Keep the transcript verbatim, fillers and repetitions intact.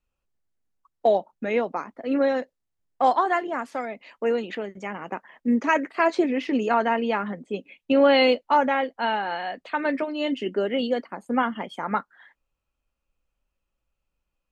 哦，没有吧，因为哦，澳大利亚，sorry，我以为你说的是加拿大。嗯，它它确实是离澳大利亚很近，因为澳大呃，他们中间只隔着一个塔斯曼海峡嘛。